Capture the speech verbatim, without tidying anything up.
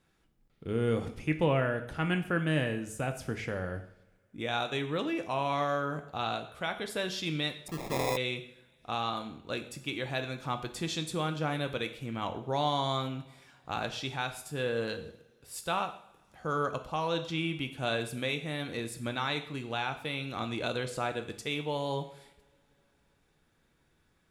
Ooh, people are coming for Miz, that's for sure. Yeah, they really are. Uh, Cracker says she meant to say, um, like, to get your head in the competition to Ongina, but it came out wrong. Uh, she has to stop her apology because Mayhem is maniacally laughing on the other side of the table.